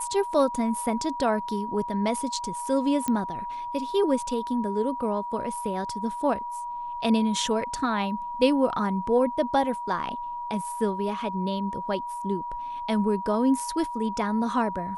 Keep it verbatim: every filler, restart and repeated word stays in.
Mister Fulton sent a darky with a message to Sylvia's mother that he was taking the little girl for a sail to the forts, and in a short time they were on board the Butterfly, as Sylvia had named the white sloop, and were going swiftly down the harbor.